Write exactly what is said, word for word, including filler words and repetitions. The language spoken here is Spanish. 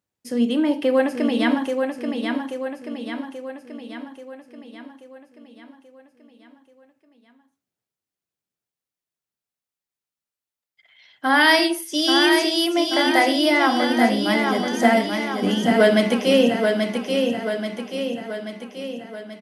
Y dime, qué bueno es que me llamas, qué bueno es que me llamas, qué bueno es que me llamas, qué bueno es que me llamas, qué bueno es que me llamas, qué bueno es que me llamas, qué bueno es que me llamas, qué bueno es que me llamas. Ay, sí, Ay, sí, me sí, encantaría sí, amar los animales, ya tú sabes. Igualmente que, igualmente que, igualmente que, igualmente que, igualmente